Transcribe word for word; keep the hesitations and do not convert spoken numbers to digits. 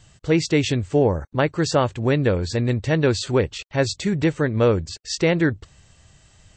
PlayStation four, Microsoft Windows and Nintendo Switch, has two different modes, standard